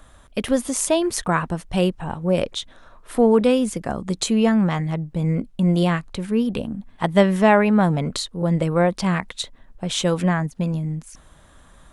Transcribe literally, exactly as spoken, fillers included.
It was the same scrap of paper which, four days ago, the two young men had been in the act of reading, at the very moment when they were attacked by Chauvelin's minions.